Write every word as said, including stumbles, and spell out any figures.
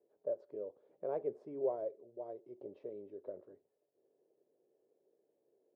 that skill. And I can see why why it can change your country.